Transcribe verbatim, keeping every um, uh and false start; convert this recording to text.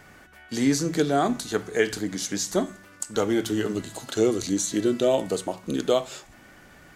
lesen gelernt. Ich habe ältere Geschwister. Da habe ich natürlich immer geguckt, hey, was liest ihr denn da und was macht denn ihr da?